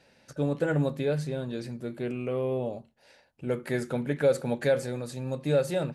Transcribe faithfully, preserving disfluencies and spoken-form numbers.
Es como tener motivación. Yo siento que lo, lo que es complicado es como quedarse uno sin motivación.